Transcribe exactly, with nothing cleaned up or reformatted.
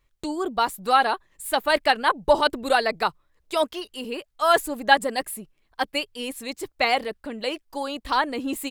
Tour bus ਦੁਆਰਾ ਸਫ਼ਰ ਕਰਨਾ ਬਹੁਤ ਬੁਰਾ ਲੱਗਾ ਕਿਉਂਕਿ ਇਹ ਅਸੁਵਿਧਾਜਨਕ ਸੀ ਅਤੇ ਇਸ ਵਿੱਚ ਪੈਰ ਰੱਖਣ ਲਈ ਕੋਈ ਥਾਂ ਨਹੀਂ ਸੀ।